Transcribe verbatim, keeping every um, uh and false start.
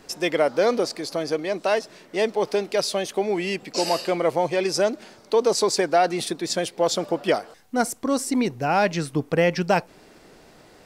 degradando as questões ambientais, e é importante que ações como o I P, como a Câmara vão realizando, toda a sociedade e instituições possam copiar. Nas proximidades do prédio da